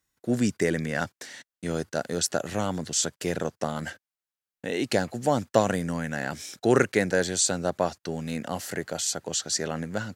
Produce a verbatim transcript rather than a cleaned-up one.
kuvitelmia, joita, joista Raamatussa kerrotaan ikään kuin vaan tarinoina ja korkeinta, jos jossain tapahtuu, niin Afrikassa, koska siellä on niin vähän